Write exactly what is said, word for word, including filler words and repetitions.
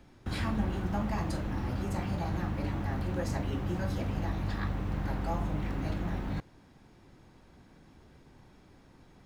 ถ้าน้องอิงต้องการจดหมายที่จะให้แนะนำไปทำงานที่บริษัทอิงพี่ก็เขียนให้ได้ค่ะแต่ก็คงทำได้เท่านั้น